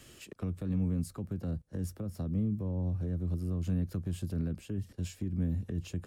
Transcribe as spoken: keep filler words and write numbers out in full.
kolokwialnie mówiąc, kopyta z pracami, bo ja wychodzę z założenia, kto pierwszy, ten lepszy. Też firmy czy